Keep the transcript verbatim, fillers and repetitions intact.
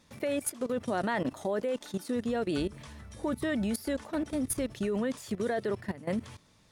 페이스북을 포함한 거대 기술 기업이 호주 뉴스 콘텐츠 비용을 지불하도록 하는